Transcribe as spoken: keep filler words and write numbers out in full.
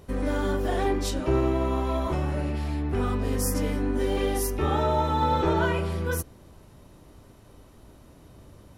Love and joy promised in this boy.